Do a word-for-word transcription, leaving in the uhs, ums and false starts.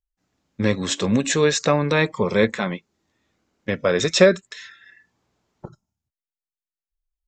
Me gustó mucho esta onda de correr, Cami. Me parece chévere.